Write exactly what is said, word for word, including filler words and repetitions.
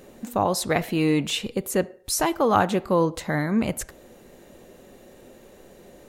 false refuge. It's a psychological term. It's